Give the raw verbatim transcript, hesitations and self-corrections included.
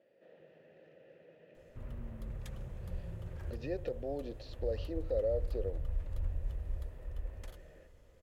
Где-то будет с плохим характером.